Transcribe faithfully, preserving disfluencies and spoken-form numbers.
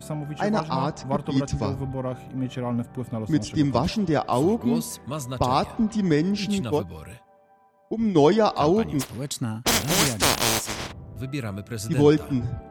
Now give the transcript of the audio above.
eine Art Gebet war. Mit dem Waschen der Augen baten die Menschen Gott um neue Augen. Sie wollten